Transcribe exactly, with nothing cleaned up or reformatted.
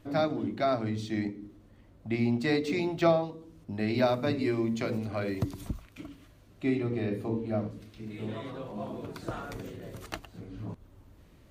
他回家去說，連這村莊你也不要進去。基督嘅福音。